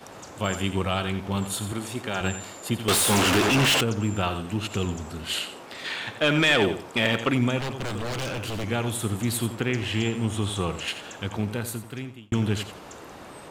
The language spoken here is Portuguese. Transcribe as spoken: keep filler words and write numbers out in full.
vai vigorar enquanto se verificarem situações de instabilidade dos taludes. A Mel é a primeira operadora a desligar o serviço três G nos Açores. Acontece trinta e um das